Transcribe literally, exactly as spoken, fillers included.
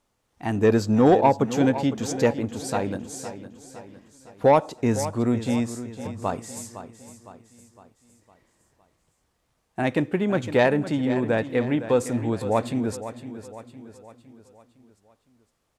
and there is no opportunity to step into silence. What is Guruji's advice? And I can pretty much guarantee you that every person who is watching this